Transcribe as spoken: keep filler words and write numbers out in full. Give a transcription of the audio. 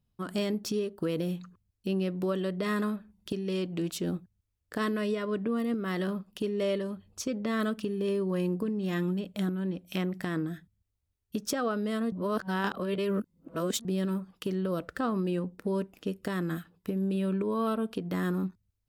en tye kwede inge bwolo dano ki lee ducu kan oyabo dwone malo ki lelo ci dano ki lee weng guniang ni enoni en kana i cawa meno ka ode bino ki Lot ka omiyo pwod ki kana pi miyo lworo ki dano.